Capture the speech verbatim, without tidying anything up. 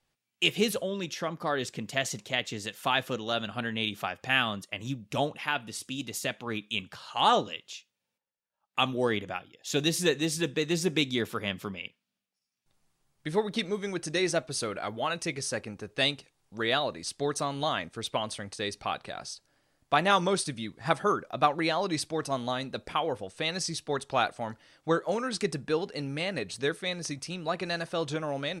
if his only trump card is contested catches at five foot eleven, one hundred eighty-five pounds, and you don't have the speed to separate in college, I'm worried about you. So this is a, this is a big, this is a big year for him, for me. Before we keep moving with today's episode, I want to take a second to thank Reality Sports Online for sponsoring today's podcast. By now, most of you have heard about Reality Sports Online, the powerful fantasy sports platform where owners get to build and manage their fantasy team like an N F L general manager.